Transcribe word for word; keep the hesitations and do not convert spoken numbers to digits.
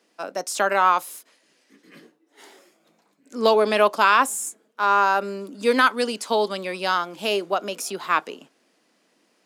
uh, that started off lower middle class, um, you're not really told when you're young, hey, what makes you happy?